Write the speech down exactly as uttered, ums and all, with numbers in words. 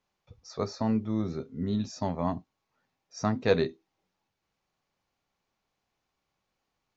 soixante-douze mille cent vingt Saint-Calais